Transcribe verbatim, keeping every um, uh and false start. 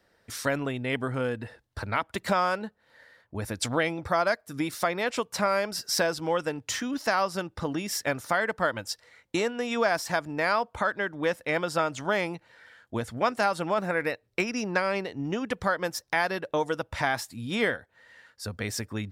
friendly neighborhood Panopticon with its Ring product. The Financial Times says more than two thousand police and fire departments in the U S have now partnered with Amazon's Ring, with one thousand one hundred eighty-nine new departments added over the past year. So basically,